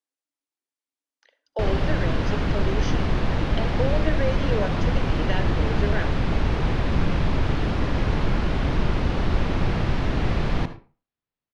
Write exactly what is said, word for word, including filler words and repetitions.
all the rings of pollution, and all the radioactivity that goes around.